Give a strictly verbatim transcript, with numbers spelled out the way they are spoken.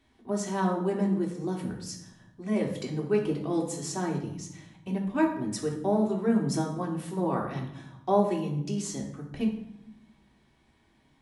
was how women with lovers lived in the wicked old societies, in apartments with all the rooms on one floor and all the indecent propin-